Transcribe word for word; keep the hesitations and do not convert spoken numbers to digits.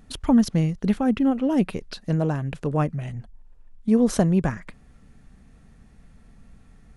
promise me that if I do not like it in the land of the white men, you will send me back.